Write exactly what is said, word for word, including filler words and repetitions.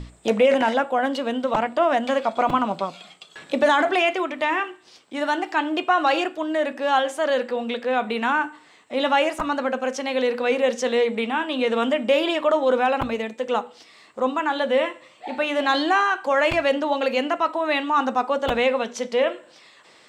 எப்படியே இது நல்லா குழஞ்சி வெந்து வரட்டும். வெந்ததுக்கப்புறமா நம்ம பார்ப்போம். இப்போ இதை அடுப்பில் ஏற்றி விட்டுட்டேன். இது வந்து கண்டிப்பாக வயிறு புண்ணு இருக்குது, அல்சர் இருக்குது உங்களுக்கு அப்படின்னா, இல்லை வயிறு சம்மந்தப்பட்ட பிரச்சனைகள் இருக்குது, வயிறு எரிச்சல் இப்படின்னா நீங்கள் இது வந்து டெய்லியே கூட ஒரு வேளை நம்ம இதை எடுத்துக்கலாம், ரொம்ப நல்லது. இப்போ இது நல்லா குழைய வெந்து உங்களுக்கு எந்த பக்குவம் வேணுமோ அந்த பக்குவத்தில் வேக வச்சுட்டு